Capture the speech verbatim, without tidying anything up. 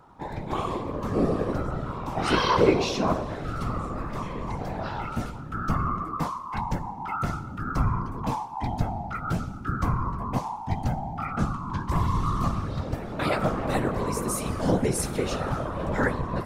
That's a big shark. I have a better place to see all this fish. Hurry,